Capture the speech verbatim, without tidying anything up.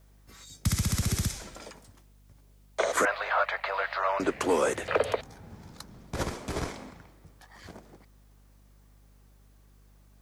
Friendly hunter-killer drone deployed.